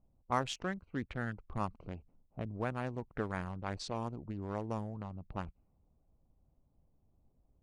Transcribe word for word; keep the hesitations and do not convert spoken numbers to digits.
Our strength returned promptly, and when I looked around I saw that we were alone on the platform.